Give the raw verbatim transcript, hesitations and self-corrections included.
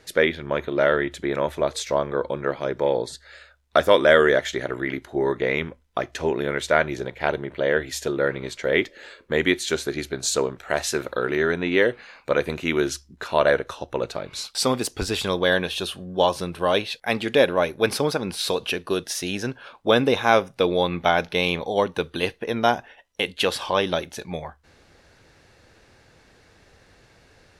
Spate and Michael Lowry to be an awful lot stronger under high balls. I thought Lowry actually had a really poor game. I totally understand he's an academy player. He's still learning his trade. Maybe it's just that he's been so impressive earlier in the year, but I think he was caught out a couple of times. Some of his positional awareness just wasn't right. And you're dead right. When someone's having such a good season, when they have the one bad game or the blip in that, it just highlights it more.